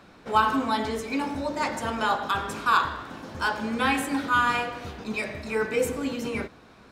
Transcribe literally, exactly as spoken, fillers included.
Walking lunges, you're gonna hold that dumbbell on top, up nice and high, and you're, you're basically using your